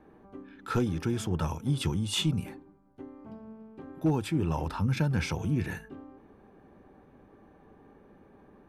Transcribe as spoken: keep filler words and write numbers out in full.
可以追溯到一九一七年。过去老唐山的手艺人